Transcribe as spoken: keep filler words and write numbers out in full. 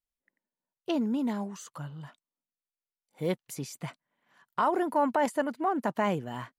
En minä uskalla. Höpsistä. Aurinko on paistanut monta päivää.